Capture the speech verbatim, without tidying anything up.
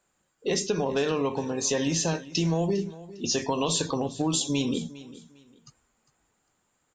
Este modelo lo comercializa T-Mobile y se conoce como Pulse Mini.